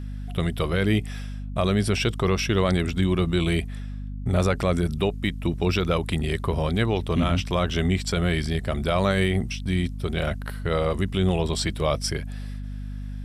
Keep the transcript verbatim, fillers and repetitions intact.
kto mi to verí, ale my sme všetko rozširovanie vždy urobili na základe dopytu, požiadavky niekoho. Nebol to mm. náš tlak, že my chceme ísť niekam ďalej, vždy to nejak vyplynulo zo situácie.